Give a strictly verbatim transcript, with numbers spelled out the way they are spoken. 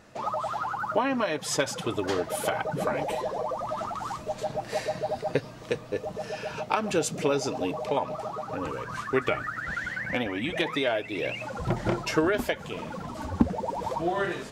Why am I obsessed with the word fat, Frank? I'm just pleasantly plump. Anyway, we're done. Anyway, you get the idea. Terrific game. Ford is